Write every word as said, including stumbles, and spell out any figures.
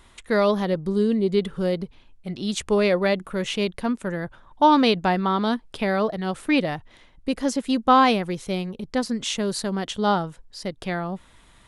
Each girl had a blue knitted hood, and each boy a red crocheted comforter, all made by Mama, Carol, and Elfrida, because if you buy everything, it doesn't show so much love, said Carol.